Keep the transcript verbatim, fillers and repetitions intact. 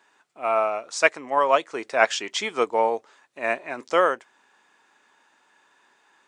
uh, second, more likely to actually achieve the goal, and, and third,